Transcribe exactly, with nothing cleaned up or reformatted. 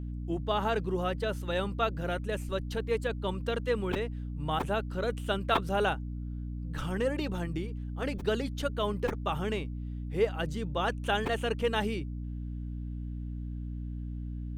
उपाहारगृहाच्या स्वयंपाकघरातल्या स्वच्छतेच्या कमतरतेमुळे माझा खरंच संताप झाला. घाणेरडी भांडी आणि गलिच्छ काउंटर पाहणे हे अजिबात चालण्यासारखे नाही.